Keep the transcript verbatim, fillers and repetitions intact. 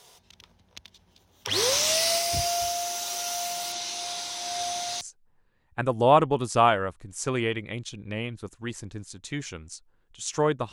and the laudable desire of conciliating ancient names with recent institutions destroyed the